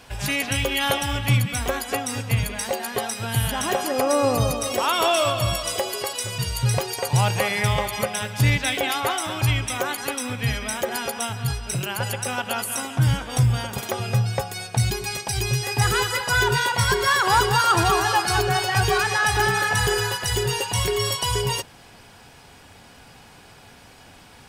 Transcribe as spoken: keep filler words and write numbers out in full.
चिड़िया उड़ी बाजू रे वाला साजो आओ अरे अपना चिड़िया उड़ी बाजू रे वाला बा राज का रसना हो माहौल राज का राजा हो माहौल बदलने वाला बा